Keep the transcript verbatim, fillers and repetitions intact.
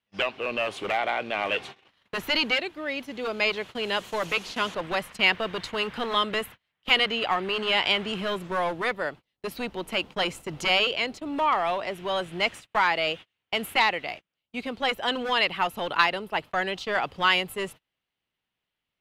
dumped on us without our knowledge. The city did agree to do a major cleanup for a big chunk of West Tampa between Columbus, Kennedy, Armenia, and the Hillsborough River. The sweep will take place today and tomorrow, as well as next Friday and Saturday. You can place unwanted household items like furniture, appliances,